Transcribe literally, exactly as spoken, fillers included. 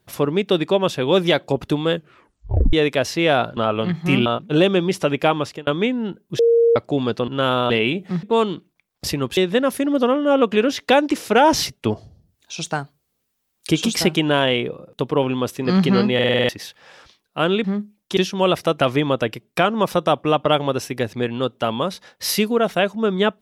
Αφορμή το δικό μας εγώ, διακόπτουμε τη διαδικασία μάλλον, mm-hmm. τι λέμε εμείς τα δικά μας και να μην ακούμε τον να λέει. Mm-hmm. Λοιπόν, συνοψία, δεν αφήνουμε τον άλλο να ολοκληρώσει καν τη φράση του. Σωστά. Και Σωστά. εκεί ξεκινάει το πρόβλημα στην mm-hmm. επικοινωνία. Αν λοιπόν mm-hmm. κερδίσουμε όλα αυτά τα βήματα και κάνουμε αυτά τα απλά πράγματα στην καθημερινότητά μας, σίγουρα θα έχουμε μια